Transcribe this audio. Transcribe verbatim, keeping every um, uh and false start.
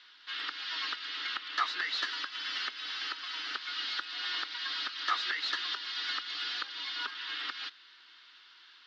Nation.